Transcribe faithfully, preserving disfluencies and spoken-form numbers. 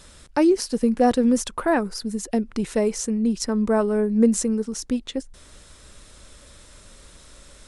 I used to think that of Mister Kraus with his empty face and neat umbrella and mincing little speeches.